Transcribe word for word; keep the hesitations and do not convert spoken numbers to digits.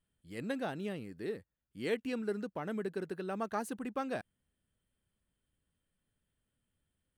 என்னங்க அநியாயம் இது! ஏடிஎம்ல இருந்து பணம் எடுக்கறதுக்கெல்லாமா காசு பிடிப்பாங்க?